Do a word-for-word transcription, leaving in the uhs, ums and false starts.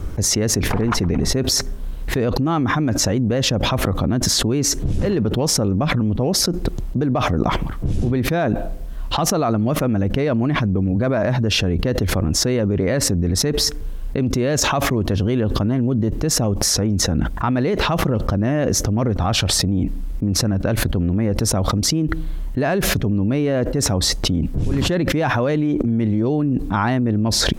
السياسي الفرنسي دي ليسيبس في إقناع محمد سعيد باشا بحفر قناة السويس اللي بتوصل البحر المتوسط بالبحر الأحمر. وبالفعل حصل على موافقة ملكية منحت بموجبها إحدى الشركات الفرنسية برئاسة دي ليسيبس امتياز حفر وتشغيل القناة لمدة تسعة وتسعين سنة. عملية حفر القناة استمرت عشر سنين من سنة ألف وثمانمائة وتسعة وخمسين ل ألف وثمانمائة وتسعة وستين، واللي شارك فيها حوالي مليون عامل مصري